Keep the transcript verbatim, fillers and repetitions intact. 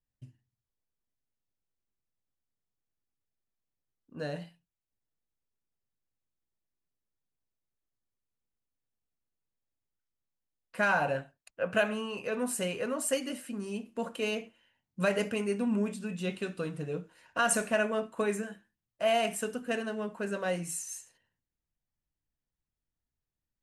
né? Cara, pra mim, eu não sei. Eu não sei definir porque vai depender do mood do dia que eu tô, entendeu? Ah, se eu quero alguma coisa. É, se eu tô querendo alguma coisa mais.